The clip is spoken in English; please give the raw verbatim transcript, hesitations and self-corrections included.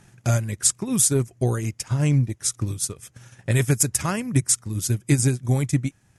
an exclusive or a timed exclusive? And if it's a timed exclusive, is it going to be